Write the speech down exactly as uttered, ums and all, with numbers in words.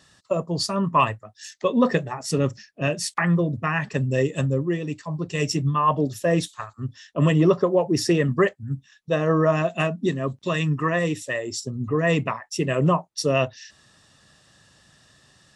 purple sandpiper. But look at that sort of uh, spangled back and the and the really complicated marbled face pattern. And when you look at what we see in Britain, they're uh, uh, you know, plain grey faced and grey backed. You know, not. Uh,